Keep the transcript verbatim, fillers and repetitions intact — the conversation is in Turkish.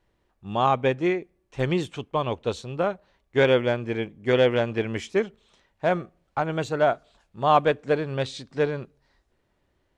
mabedi temiz tutma noktasında görevlendirir, görevlendirmiştir. Hem hani mesela mabetlerin, mescitlerin